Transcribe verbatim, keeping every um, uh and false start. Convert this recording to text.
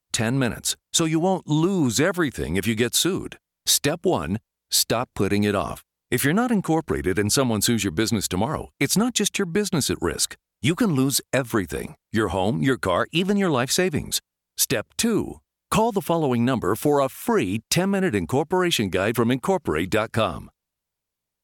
ten minutes, so you won't lose everything if you get sued. Step one, stop putting it off. If you're not incorporated and someone sues your business tomorrow, it's not just your business at risk. You can lose everything: your home, your car, even your life savings. Step two, call the following number for a free ten minute incorporation guide from Incorporate dot com.